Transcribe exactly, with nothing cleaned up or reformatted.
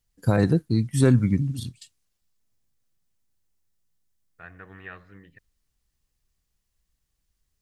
kaydık. E, güzel bir gündü bizim için. Ben de bunu yazdım bir